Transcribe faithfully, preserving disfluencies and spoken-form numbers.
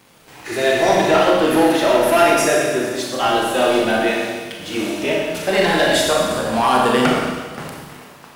اذا هون بدي احط الفولتج او الفايرنج سيركت تشتغل على الزاويه ما بين جي وكي. خلينا هلا نشتغل معادله